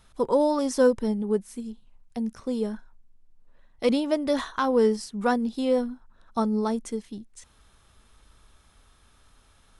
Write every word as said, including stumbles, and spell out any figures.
for all is open with thee and clear, and even the hours run here on lighter feet.